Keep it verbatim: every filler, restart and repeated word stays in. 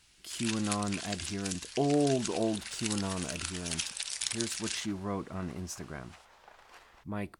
QAnon adherent, old, old QAnon adherent. Here's what she wrote on Instagram. Mike,